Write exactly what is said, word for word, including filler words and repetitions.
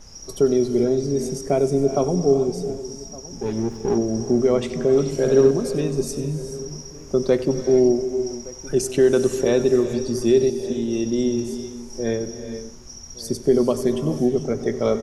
os torneios grandes, esses caras ainda estavam bons, assim. Daí o, o Guga, eu acho que ganhou do Federer algumas vezes, assim. Tanto é que o, o, a esquerda do Federer, eu ouvi dizer, é que ele é, se espelhou bastante no Guga para ter aquela